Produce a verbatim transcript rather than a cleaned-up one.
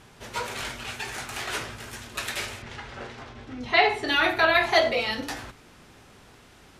Okay, so now we've got our headband.